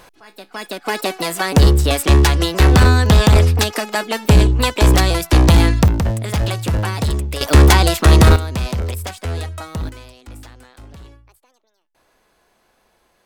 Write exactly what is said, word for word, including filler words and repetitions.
Хватит, хватит, хватит мне звонить, если поменял номер. Никогда в любви не признаюсь тебе. Заключу пари, ты удалишь мой номер. Представь, что я помню.